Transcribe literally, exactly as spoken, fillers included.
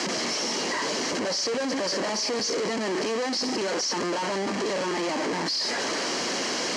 Les seves desgràcies eren antigues i els semblaven irremeiables.